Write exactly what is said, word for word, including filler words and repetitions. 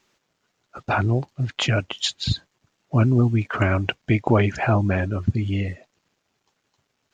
A panel of judges, one will be crowned Big Wave Hellman of the Year.